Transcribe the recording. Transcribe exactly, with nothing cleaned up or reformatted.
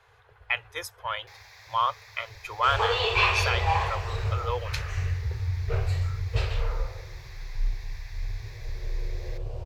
At this point, Mark and Joanna decide to travel alone.